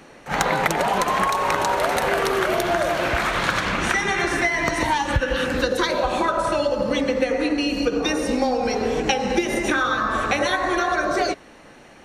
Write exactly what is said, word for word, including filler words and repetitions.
Senator Sanders has the, the type of heart-soul agreement that we need for this moment and this time. And after